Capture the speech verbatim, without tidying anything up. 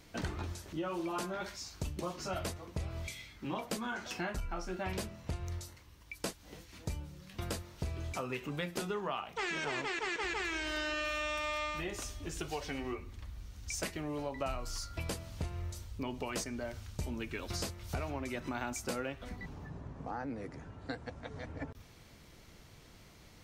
Yo, Linux, what's up? Not much, huh? How's it hanging? A little bit to the right, you know. This is the washing room. Second rule of the house. No boys in there, only girls. I don't want to get my hands dirty. My nigga.